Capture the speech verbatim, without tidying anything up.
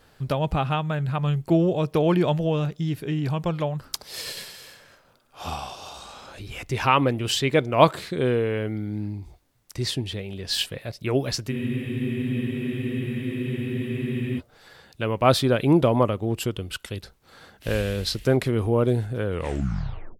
Som dommerpar har man, har man gode og dårlige områder i, i håndboldloven? Oh, ja, det har man jo sikkert nok. Øhm, det synes jeg egentlig er svært. Jo, altså det... Lad mig bare sige, at der er ingen dommer, der er gode til at dømme skridt. Øh, så den kan vi hurtigt... Øh,